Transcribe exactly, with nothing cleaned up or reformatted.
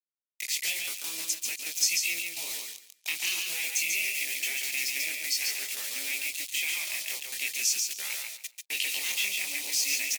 Extreme performance liquid C P U board. I'm Pat from I T V. If you enjoyed today's video, please head over to our new YouTube channel and don't forget to subscribe. Thank you for watching, and we will see you next time.